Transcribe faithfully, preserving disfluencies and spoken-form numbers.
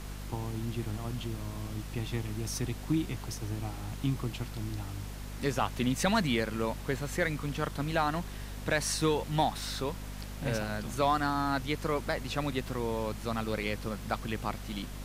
poi in giro oggi ho il piacere di essere qui e questa sera in concerto a Milano. Esatto, iniziamo a dirlo, questa sera in concerto a Milano presso Mosso, esatto. eh, zona dietro, beh diciamo dietro zona Loreto, da quelle parti lì.